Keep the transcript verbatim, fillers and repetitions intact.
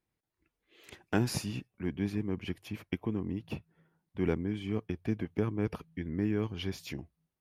Ainsi, le deuxième objectif économique de la mesure était de permettre une meilleure gestion.